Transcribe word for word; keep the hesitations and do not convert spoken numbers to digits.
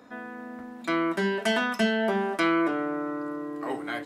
Oh, nice.